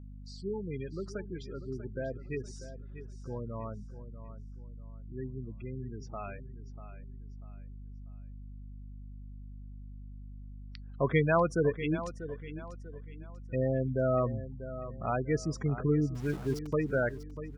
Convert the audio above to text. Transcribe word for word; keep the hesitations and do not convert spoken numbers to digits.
assuming it looks like there's a, there's a bad hiss going on, raising the gain this high. Okay, now it's at an eight, and um, I guess this concludes this playback.